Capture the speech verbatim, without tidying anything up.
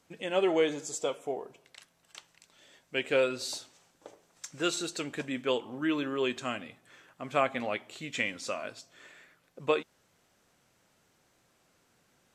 In other ways, it's a step forward, because this system could be built really, really tiny. I'm talking like keychain sized. But